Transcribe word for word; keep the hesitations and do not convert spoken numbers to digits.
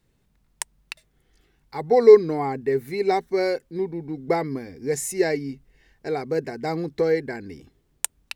Abolo nɔa ɖevi la ƒe nuɖuɖugba me ɣe sia ɣi elabe dada ŋutɔe ɖanɛ.